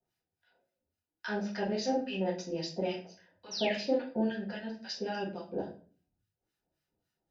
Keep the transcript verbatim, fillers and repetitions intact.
Els carrers empinats i estrets ofereixen un encant especial al poble.